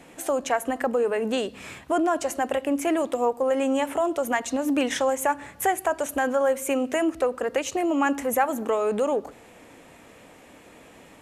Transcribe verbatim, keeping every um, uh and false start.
учасники бойових дій. Водночас, наприкінці лютого, коли лінія фронту значно збільшилася, цей статус надали всім тим, хто в критичний момент взяв зброю до рук.